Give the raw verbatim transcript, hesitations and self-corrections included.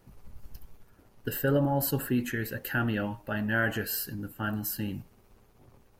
The film also features a cameo by Nargis in the final scene.